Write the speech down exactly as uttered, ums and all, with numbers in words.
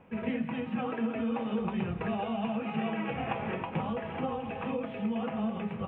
Bizi canını yakacağım.